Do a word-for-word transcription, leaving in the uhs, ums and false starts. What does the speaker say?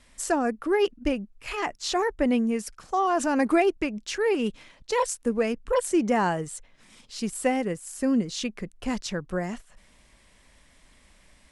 saw a great big cat sharpening his claws on a great big tree, just the way Pussy does," she said as soon as she could catch her breath.